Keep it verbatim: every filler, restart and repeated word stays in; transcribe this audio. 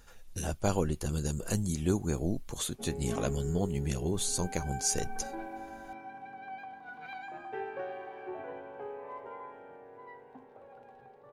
La parole est à Madame Annie Le Houerou, pour soutenir l'amendement numéro cent quarante-sept.